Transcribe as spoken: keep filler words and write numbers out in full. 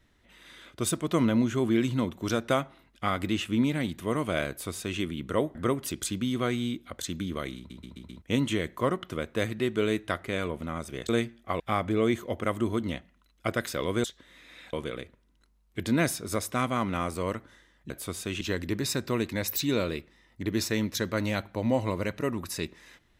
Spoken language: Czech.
To se potom nemůžou vylíhnout kuřata a když vymírají tvorové, co se živí brouk, brouci přibývají a přibývají. Jenže koroptve tehdy byly také lovná zvěř a bylo jich opravdu hodně. A tak se lovili. Dnes zastávám názor, co se, že kdyby se tolik nestříleli, kdyby se jim třeba nějak pomohlo v reprodukci,